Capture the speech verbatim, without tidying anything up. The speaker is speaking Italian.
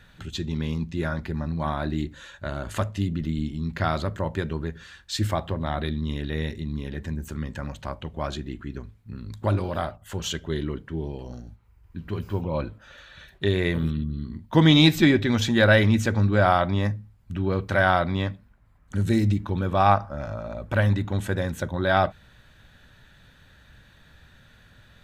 procedimenti anche manuali eh, fattibili in casa propria, dove si fa tornare il miele, il miele tendenzialmente a uno stato quasi liquido, mm, qualora fosse quello il tuo, il tuo, il tuo goal. E, mm, come inizio io ti consiglierei, inizia con due arnie, due o tre arnie, vedi come va, eh, prendi confidenza con le api.